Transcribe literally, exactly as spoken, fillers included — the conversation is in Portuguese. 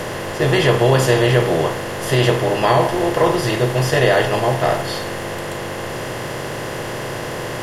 Cerveja boa é cerveja boa, seja por malte ou produzida com cereais não maltados.